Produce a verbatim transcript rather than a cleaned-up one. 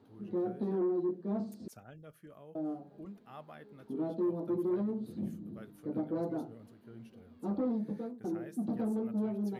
zahlen dafür auch und arbeiten natürlich auch dann freiberuflich, weil für das müssen wir unsere Geringsteuern zahlen. Das heißt, jetzt natürlich